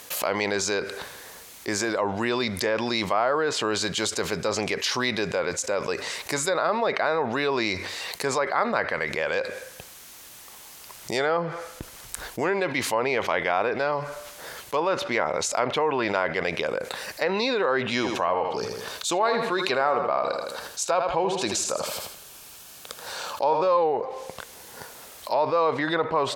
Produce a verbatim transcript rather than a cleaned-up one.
I mean, is it is it a really deadly virus, or is it just if it doesn't get treated that it's deadly? Because then I'm like, I don't really, because like I'm not going to get it. You know? Wouldn't it be funny if I got it now? But let's be honest, I'm totally not going to get it. And neither are you, probably. So why are you freaking out about it? Stop posting stuff. Although, although if you're going to post